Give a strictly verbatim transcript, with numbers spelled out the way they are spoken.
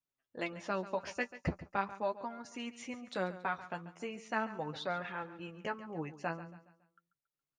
零售服飾及百貨公司簽賬百分之三無上限現金回贈